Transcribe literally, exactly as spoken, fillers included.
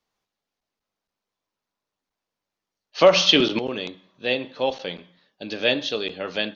First she was moaning, then coughing, and eventually her ventilation